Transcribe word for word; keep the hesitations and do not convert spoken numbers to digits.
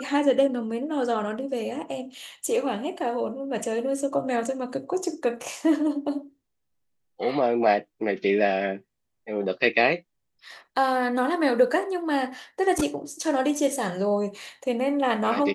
hai giờ đêm nó mới nào giờ nó đi về á em. Chị hoảng hết cả hồn luôn, mà trời ơi, nuôi sao con mèo sao mà cực quá chừng cực. Ủa mà mà mà chị là ừ, đực hay cái? À, nó là mèo đực á, nhưng mà tức là chị cũng cho nó đi chia sản rồi, thế nên là nó À không chị